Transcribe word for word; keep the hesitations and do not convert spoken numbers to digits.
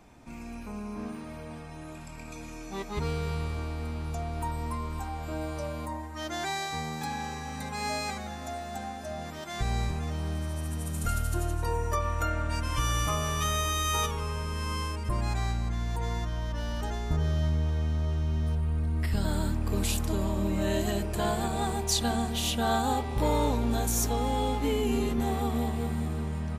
Čaša polna s vino,